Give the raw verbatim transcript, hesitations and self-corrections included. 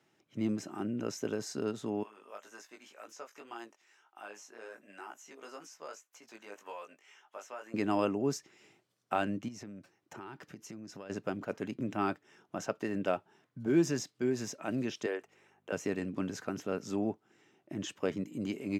Ich nehme es an, dass der das äh, so, hat er das wirklich ernsthaft gemeint, als äh, Nazi oder sonst was tituliert worden. Was war denn genauer los an diesem Tag, beziehungsweise beim Katholikentag? Was habt ihr denn da Böses, Böses angestellt, dass ihr den Bundeskanzler so entsprechend in die Enge